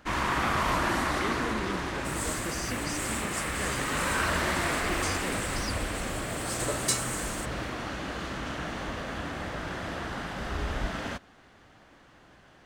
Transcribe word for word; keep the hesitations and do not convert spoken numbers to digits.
Abraham Lincoln was the sixteenth President of the United States.